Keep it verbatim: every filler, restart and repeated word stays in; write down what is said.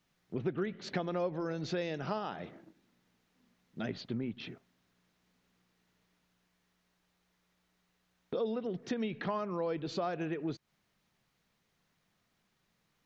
with the Greeks coming over and saying, "Hi, nice to meet you." So little Timmy Conroy decided it was